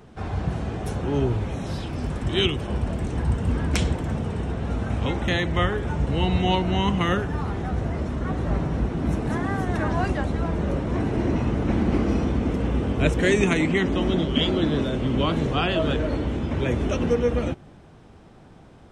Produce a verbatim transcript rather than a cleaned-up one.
Ooh, beautiful. Okay, Bert. One more won't hurt. That's crazy how you hear so many languages as you walking by. Like, like.